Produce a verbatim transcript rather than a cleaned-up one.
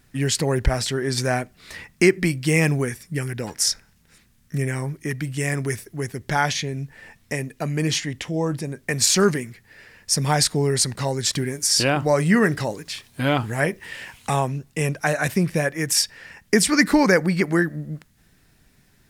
your story, Pastor, is that it began with young adults. You know, it began with, with a passion and a ministry towards and, and serving some high schoolers, some college students yeah. while you were in college. Yeah. Right. Um, and I, I think that it's, it's really cool that we get, we're,